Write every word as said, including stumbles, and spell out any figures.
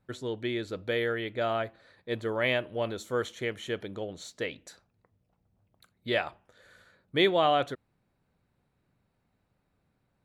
Chris Little B is a Bay Area guy. And Durant won his first championship in Golden State. Yeah. Meanwhile, after